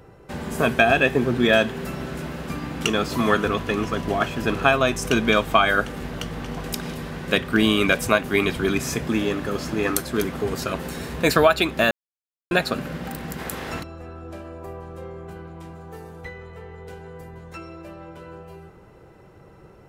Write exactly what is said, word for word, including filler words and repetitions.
It's not bad. I think once we add, you know, some more little things like washes and highlights to the Balefire, that green that's not green is really sickly and ghostly and looks really cool. So thanks for watching, and the next one.